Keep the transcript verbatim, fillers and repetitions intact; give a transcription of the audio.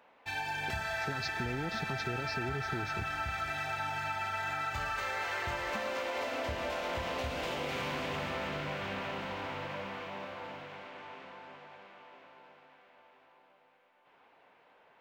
Flash Player se considera seguro su uso.